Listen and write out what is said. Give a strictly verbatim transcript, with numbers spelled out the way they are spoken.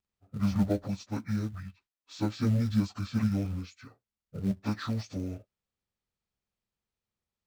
без любопытства и обид, совсем не детской серьезностью, будто чувствовал.